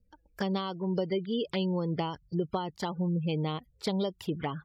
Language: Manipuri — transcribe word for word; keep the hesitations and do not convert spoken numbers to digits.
ꯀꯅꯥꯒꯨꯝꯕꯗꯒꯤ ꯑꯩꯉꯣꯟꯗ ꯂꯨꯄꯥ ꯆꯍꯨꯝ ꯍꯦꯟꯅ ꯆꯪꯂꯛꯈꯤꯕ꯭ꯔꯥ?